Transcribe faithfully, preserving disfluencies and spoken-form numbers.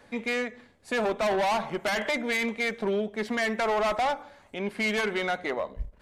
के से होता हुआ हेपेटिक वेन के थ्रू किस में एंटर हो रहा था, इंफीरियर वेना केवा में।